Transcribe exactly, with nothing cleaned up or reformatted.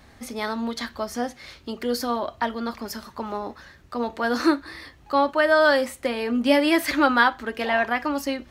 enseñando muchas cosas, incluso algunos consejos como cómo puedo, cómo puedo este, día a día ser mamá, porque la verdad como soy